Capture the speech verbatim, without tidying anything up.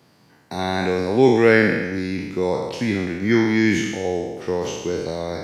And on the lower end, we've got three hundred mil use, all crossed with a